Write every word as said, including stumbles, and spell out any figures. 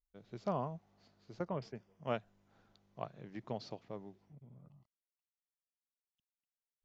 C'est ça, hein? C'est ça qu'on sait. Ouais. Ouais, et vu qu'on sort pas beaucoup.